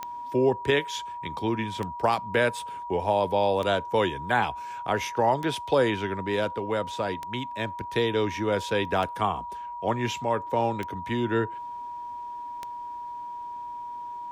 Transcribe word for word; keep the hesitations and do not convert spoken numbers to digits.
four picks, including some prop bets. We'll have all of that for you. Now, our strongest plays are going to be at the website, meat and potatoes U S A dot com. On your smartphone, the computer,